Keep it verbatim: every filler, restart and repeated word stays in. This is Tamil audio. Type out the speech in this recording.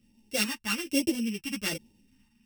பணம் கேட்டு வந்து நிக்கிட்டு பாரு.